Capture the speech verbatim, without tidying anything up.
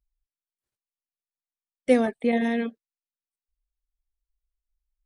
Te batearon.